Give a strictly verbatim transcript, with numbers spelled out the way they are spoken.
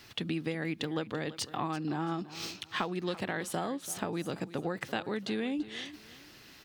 to be very deliberate on uh, how we look at ourselves, how we look at the work that we're doing,